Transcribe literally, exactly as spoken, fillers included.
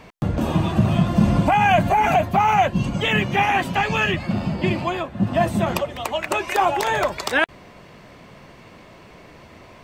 Fire, fire, fire! Get him, guys! Stay with him! Get him, Will! Yes, sir! Hold him up, hold him up. Good job, Will!